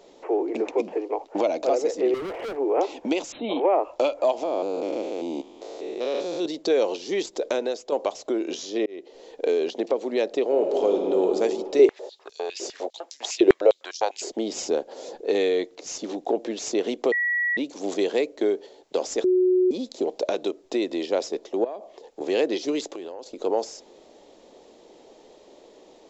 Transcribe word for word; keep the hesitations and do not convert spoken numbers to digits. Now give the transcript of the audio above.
faut, il le faut absolument. Voilà, grâce voilà, à ces livres. Merci à vous. Hein. Merci. Au revoir. Euh, au revoir. Euh, auditeurs, juste un instant parce que j'ai, euh, je n'ai pas voulu interrompre nos invités. Euh, si vous compulsez le blog de Jeanne Smith, euh, si vous compulsez Riposte, vous verrez que dans certains pays qui ont adopté déjà cette loi, vous verrez des jurisprudences qui commencent